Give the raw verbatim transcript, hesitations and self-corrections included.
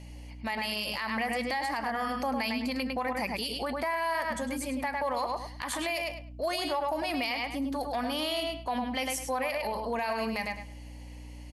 মানে আমরা যেটা সাধারণত নাইনটিনে করে থাকি ওইটা যদি চিন্তা করো আসলে ওই রকমই ম্যাথ, কিন্তু অনেক কমপ্লেক্স করে ওরা ওই ম্যাথ